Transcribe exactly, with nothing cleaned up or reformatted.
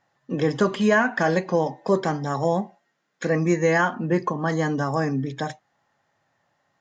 Geltokia kaleko kotan dago, trenbidea beheko mailan dagoen bitartean.